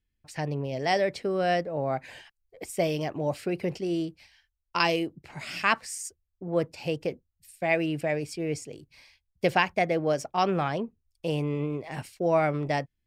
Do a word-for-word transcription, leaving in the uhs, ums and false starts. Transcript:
sending me a letter to it or saying it more frequently, I perhaps would take it very, very seriously. The fact that it was online in a form that